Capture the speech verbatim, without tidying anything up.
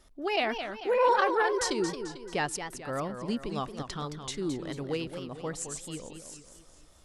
Where? Where will I run to? Gasped the girl, leaping off the tongue to and away from the horse's heels.